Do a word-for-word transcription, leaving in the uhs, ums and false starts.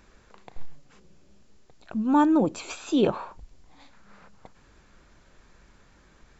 обмануть всех